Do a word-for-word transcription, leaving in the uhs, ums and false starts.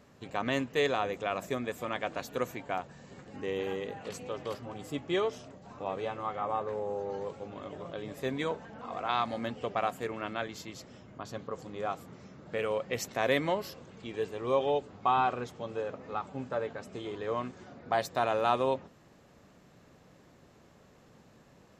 Lógicamente, la declaración de zona catastrófica de estos dos municipios, todavía no ha acabado el incendio, habrá momento para hacer un análisis más en profundidad, pero estaremos y desde luego va a responder la Junta de Castilla y León, va a estar al lado